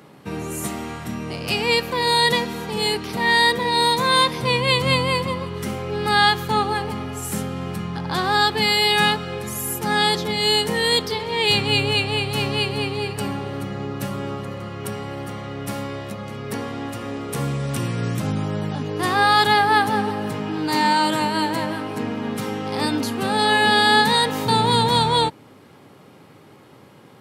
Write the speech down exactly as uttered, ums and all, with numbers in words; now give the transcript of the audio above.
Even if you cannot hear my voice, I'll be right beside you, dear. Louder, louder, and we're